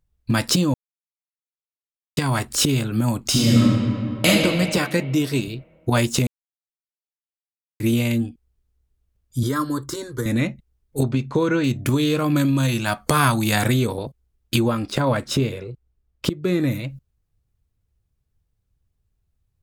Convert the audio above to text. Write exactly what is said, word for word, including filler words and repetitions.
Maceo cawa acel me otyeno ento me cake diki wa iceng ryeny. Yamo tin bene obi kodo i dwiro me mail apar wi aryo i wang cawa acel ki bene